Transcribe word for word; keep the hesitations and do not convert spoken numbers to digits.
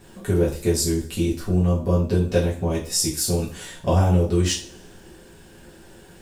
A következő két hónapban döntenek majd Szikszón. A háború is